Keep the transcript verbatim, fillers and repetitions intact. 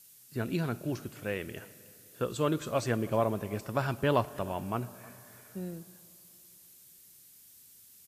Siinä on ihana kuusikymmentä freimiä. Se, se on yksi asia, mikä varmaan tekee sitä vähän pelattavamman. Hmm.